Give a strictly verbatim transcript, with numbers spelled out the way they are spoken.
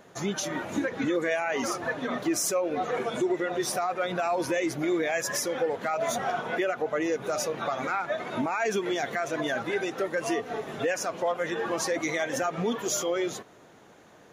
vinte mil reais que são do governo do estado, ainda há os dez mil reais que são colocados pela Companhia de Habitação do Paraná, mais o Minha Casa Minha Vida. Então, quer dizer, dessa forma a gente consegue realizar muitos sonhos.